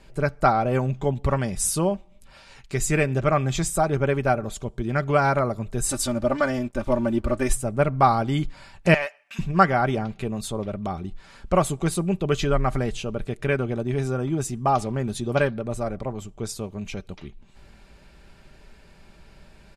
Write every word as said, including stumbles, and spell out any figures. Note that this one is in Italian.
trattare un compromesso che si rende però necessario per evitare lo scoppio di una guerra, la contestazione permanente, forme di protesta verbali e magari anche non solo verbali. Però su questo punto poi ci torna Fleccio, perché credo che la difesa della Juve si basa, o meglio si dovrebbe basare proprio su questo concetto qui.